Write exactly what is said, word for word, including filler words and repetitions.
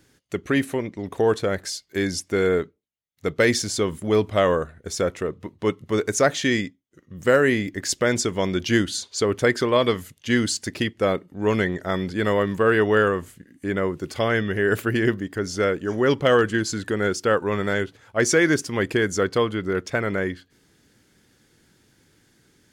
the prefrontal cortex is the the basis of willpower, et cetera. But, but but it's actually very expensive on the juice. So it takes a lot of juice to keep that running. And, you know, I'm very aware of, you know, the time here for you because uh, your willpower juice is going to start running out. I say this to my kids. I told you they're ten and eight.